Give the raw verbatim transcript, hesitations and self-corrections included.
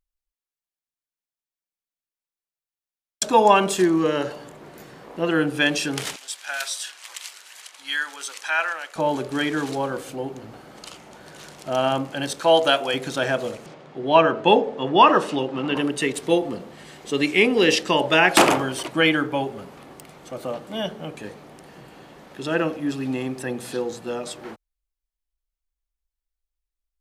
Let's go on to uh, another invention this past year was a pattern I call the Greater Water Floatman. Um, and it's called that way because I have a, a water boat, a water floatman that imitates boatman. So the English call backswimmers Greater Boatman. So I thought, eh, okay. Because I don't usually name things Phil's that.